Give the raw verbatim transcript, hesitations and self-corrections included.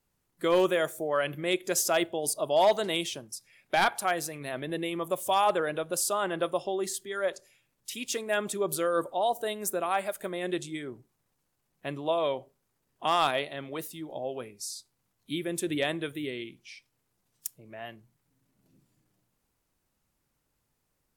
Go, therefore, and make disciples of all the nations, baptizing them in the name of the Father and of the Son and of the Holy Spirit, teaching them to observe all things that I have commanded you. And lo, I am with you always, even to the end of the age. Amen.